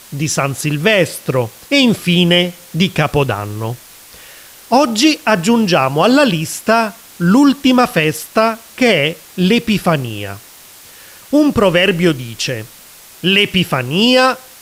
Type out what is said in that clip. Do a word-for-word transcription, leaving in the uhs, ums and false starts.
di San Silvestro e infine di Capodanno. Oggi aggiungiamo alla lista l'ultima festa, che è l'Epifania. Un proverbio dice: l'Epifania